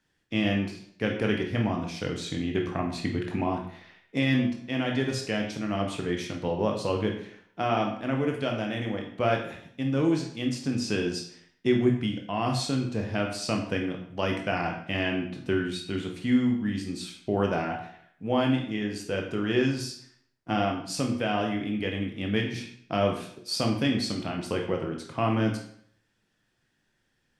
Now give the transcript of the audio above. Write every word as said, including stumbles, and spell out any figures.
and got got to get him on the show soon. He did promise he would come on, and and I did a sketch and an observation, blah blah. It's all good, um, and I would have done that anyway. But in those instances, it would be awesome to have something like that, and there's there's a few reasons for that. One is that there is um, some value in getting an image of some things sometimes, like whether it's comments,